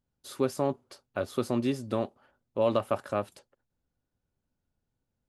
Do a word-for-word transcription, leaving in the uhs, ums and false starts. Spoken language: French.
soixante à soixante-dix dans World of Warcraft.